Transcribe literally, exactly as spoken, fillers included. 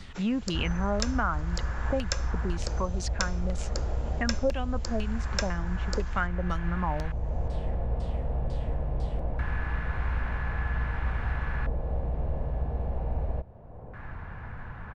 Yuki, in her own mind, thanked the beast for his kindness, and put on the plainest gown she could find among them all.